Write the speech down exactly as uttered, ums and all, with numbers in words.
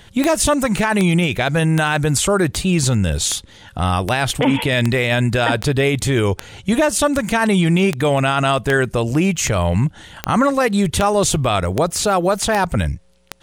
You got something kind of unique. I've been I've been sort of teasing this uh, last weekend and uh, today, too. You got something kind of unique going on out there at the Leach Home. I'm going to let you tell us about it. What's uh, what's happening?